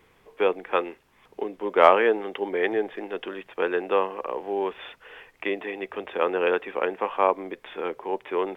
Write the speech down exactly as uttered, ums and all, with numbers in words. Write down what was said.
werden kann. Und Bulgarien und Rumänien sind natürlich zwei Länder, wo es Gentechnikkonzerne relativ einfach haben, mit Korruption